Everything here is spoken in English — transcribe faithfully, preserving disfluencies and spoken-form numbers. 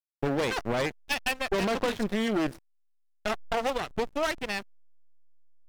But wait, right? I, I, I, so my question to you is... Uh, oh, hold on. Before I can answer...